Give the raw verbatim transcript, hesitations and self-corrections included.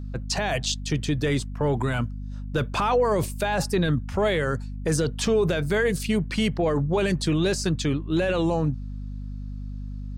attached to today's program. The power of fasting and prayer is a tool that very few people are willing to listen to, let alone